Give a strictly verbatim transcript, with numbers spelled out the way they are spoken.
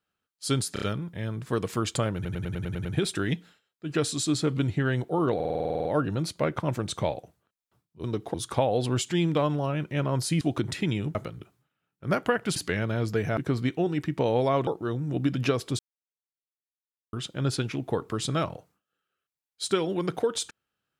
Since then, and for the first time in, in, in, in history, the justices have been hearing oral arguments by conference call. When the calls were streamed online and on C will continue happened. And that practice span as they have because the only people allowed in the courtroom will be the justices and essential court personnel. Still, when the courts